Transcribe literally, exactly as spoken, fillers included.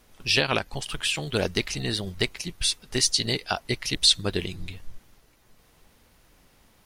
gère la construction de la déclinaison d'Eclipse destinée à Eclipse Modeling.